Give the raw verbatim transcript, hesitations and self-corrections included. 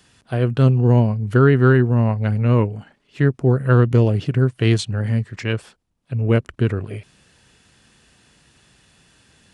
I have done wrong, very, very wrong, I know. Here poor Arabella hid her face in her handkerchief and wept bitterly.